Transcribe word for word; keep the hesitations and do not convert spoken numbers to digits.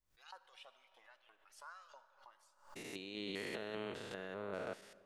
¿Gato? ¿Ya tuviste gato en el pasado? ¿Cómo es?